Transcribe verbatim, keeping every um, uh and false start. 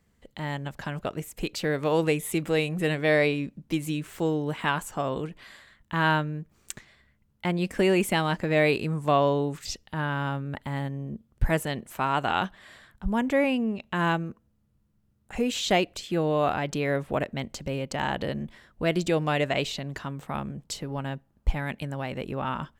and I've kind of got this picture of all these siblings in a very busy, full household. Um, and you clearly sound like a very involved um, and present father. I'm wondering um, who shaped your idea of what it meant to be a dad, and where did your motivation come from to want to parent in the way that you are?